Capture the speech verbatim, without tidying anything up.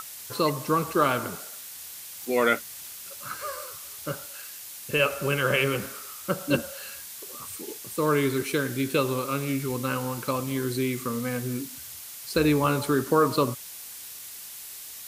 Myself drunk driving. Florida. Yep, Winter Haven. Authorities are sharing details of an unusual nine one one call New Year's Eve from a man who said he wanted to report himself